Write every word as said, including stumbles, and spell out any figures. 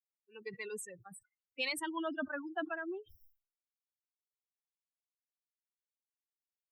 lo que te lo sepas. ¿Tienes alguna otra pregunta para mí?